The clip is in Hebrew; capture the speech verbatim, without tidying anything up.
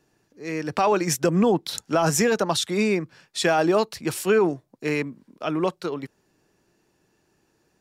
לפאוול הזדמנות להזהיר את המשקיעים שהעליות יפריעו, עלולות